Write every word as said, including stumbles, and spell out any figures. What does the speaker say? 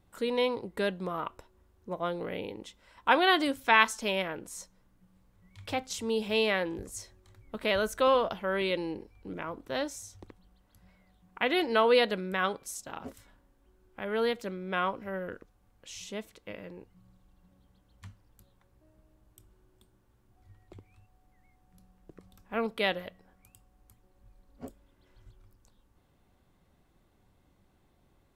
Cleaning, good mop. Long range. I'm gonna do fast hands. Catch me hands. Okay, let's go hurry and mount this. I didn't know we had to mount stuff. I really have to mount her shift in. I don't get it.